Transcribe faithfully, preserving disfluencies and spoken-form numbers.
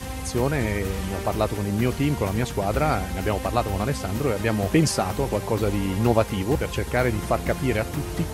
Ne ho parlato con il mio team, con la mia squadra, ne abbiamo parlato con Alessandro e abbiamo pensato a qualcosa di innovativo per cercare di far capire a tutti